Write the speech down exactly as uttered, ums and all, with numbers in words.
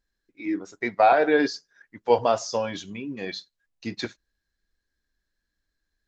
e você tem várias informações minhas que te